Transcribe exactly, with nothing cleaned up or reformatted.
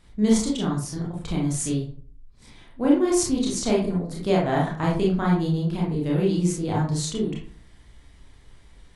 Mister Johnson of Tennessee. When my speech is taken altogether, I think my meaning can be very easily understood.